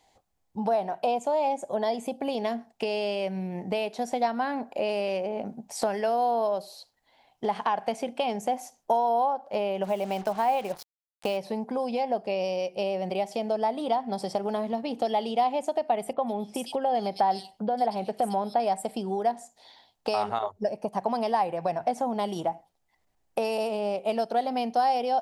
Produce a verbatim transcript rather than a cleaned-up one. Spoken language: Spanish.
Bueno, eso es una disciplina que, mm, de hecho, se llaman, eh, son los, las artes circenses o eh, los elementos aéreos, que eso incluye lo que eh, vendría siendo la lira, no sé si alguna vez lo has visto, la lira es eso que parece como un círculo de metal donde la gente se monta y hace figuras que, Ajá. lo- que está como en el aire, bueno, eso es una lira. Eh, el otro elemento aéreo